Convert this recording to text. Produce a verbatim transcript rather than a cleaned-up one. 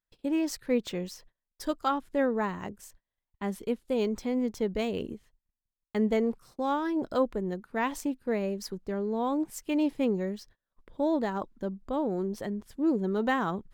hideous creatures took off their rags as if they intended to bathe, and then clawing open the grassy graves with their long skinny fingers, pulled out the bones and threw them about.